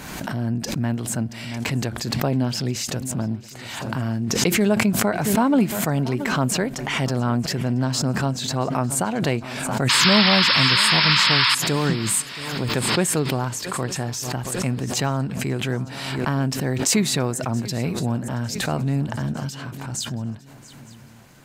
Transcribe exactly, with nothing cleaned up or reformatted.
and Mendelssohn, conducted by Nathalie Stutzmann. And if you're looking for a family-friendly concert, head along to the National Concert Hall on Saturday for Snow White and the Seven Short Stories with the Whistle Blast Quartet. That's in the John Field Room. And there are two shows on the day, one at twelve noon and at half past one.